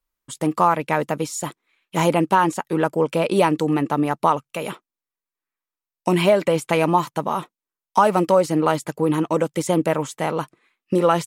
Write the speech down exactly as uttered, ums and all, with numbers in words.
kaarikäytävissä ja heidän päänsä yllä kulkee iän tummentamia palkkeja. On helteistä ja mahtavaa, aivan toisenlaista kuin hän odotti sen perusteella, millaista